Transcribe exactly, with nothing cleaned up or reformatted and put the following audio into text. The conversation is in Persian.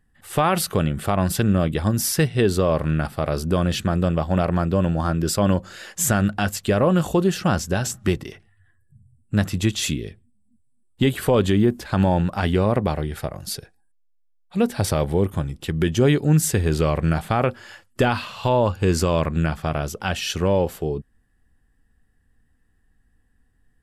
فرض کنیم فرانسه ناگهان سه هزار نفر از دانشمندان و هنرمندان و مهندسان و صنعتگران خودش رو از دست بده. نتیجه چیه؟ یک فاجعه تمام عیار برای فرانسه. حالا تصور کنید که به جای اون سه هزار نفر ده ها هزار نفر از اشراف و